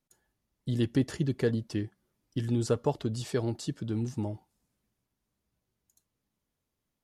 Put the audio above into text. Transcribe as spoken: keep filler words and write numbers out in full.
Il est pétri de qualités, il nous apporte différents types de mouvements.